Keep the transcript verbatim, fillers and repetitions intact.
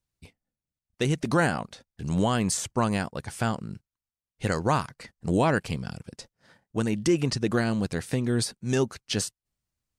They hit the ground, and wine sprung out like a fountain. Hit a rock, and water came out of it. When they dig into the ground with their fingers, milk just